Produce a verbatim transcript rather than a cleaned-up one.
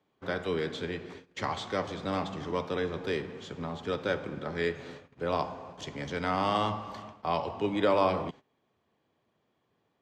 této věci částka přiznaná stěžovateli za ty sedmnáctileté průtahy byla přiměřená a odpovídala